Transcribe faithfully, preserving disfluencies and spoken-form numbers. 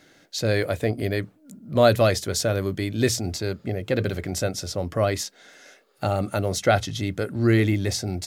So I think, you know, my advice to a seller would be listen to, you know, get a bit of a consensus on price um, and on strategy, but really listen